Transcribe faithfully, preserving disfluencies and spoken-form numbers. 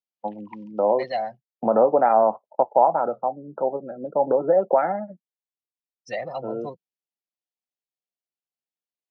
Đố bây giờ mà đố câu nào khó khó vào được không? Câu này mấy câu đố dễ quá. Dễ mà ông ừ. không